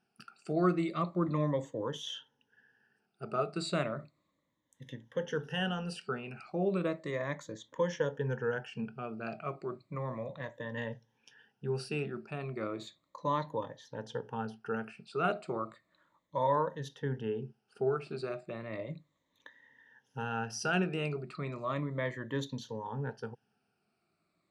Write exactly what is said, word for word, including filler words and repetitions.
for the upward normal force about the center, if you put your pen on the screen, hold it at the axis, push up in the direction of that upward normal, F N A, you will see that your pen goes clockwise. That's our positive direction. So that torque, R is two D, force is F N A. Uh, sine of the angle between the line we measure distance along, that's a